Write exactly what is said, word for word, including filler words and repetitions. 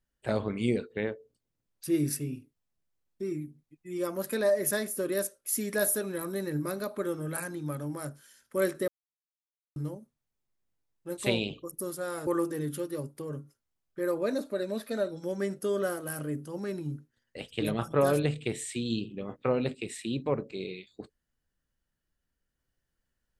Estados Unidos, creo. Sí, sí. Sí, digamos que la- esas historias sí las terminaron en el manga, pero no las animaron más. Por el tema, ¿no? Eran como muy Sí, costosas por los derechos de autor. Pero bueno, esperemos que en algún momento la, la retomen y, es que y lo más probable aguantas. es que sí, lo más probable es que sí, porque